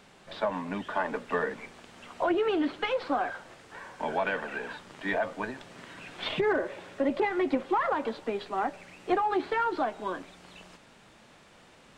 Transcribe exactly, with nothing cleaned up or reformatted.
Some new kind of bird. Oh, you mean the space lark? Well, whatever it is. Do you have it with you? Sure, but it can't make you fly like a space lark. It only sounds like one.